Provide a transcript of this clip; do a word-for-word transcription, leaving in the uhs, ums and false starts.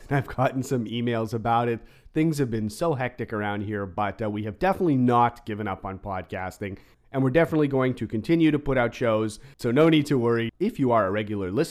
I've gotten some emails about it. Things have been so hectic around here, but uh, we have definitely not given up on podcasting, and we're definitely going to continue to put out shows, so no need to worry. If you are a regular listener,